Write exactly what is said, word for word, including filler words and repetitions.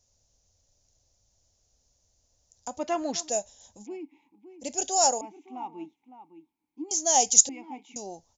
А потому что вы, репертуар у вас слабый, и не знаете, что я хочу.